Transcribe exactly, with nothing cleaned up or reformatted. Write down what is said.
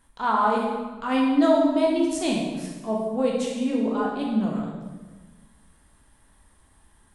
I, I know many things of which you are ignorant.